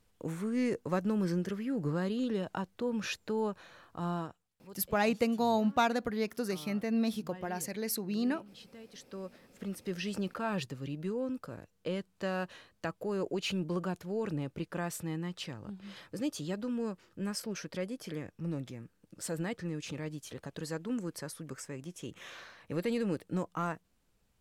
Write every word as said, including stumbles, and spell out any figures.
Вы в одном из интервью говорили о том, что... Uh, Entonces, por ahí tengo un par de proyectos de gente en México para hacerle su vino. Считаете, что, в принципе, в жизни каждого ребенка это такое очень благотворное, прекрасное начало. Mm-hmm. Вы знаете, я думаю, нас слушают родители, многие, сознательные очень родители, которые задумываются о судьбах своих детей. И вот они думают, ну а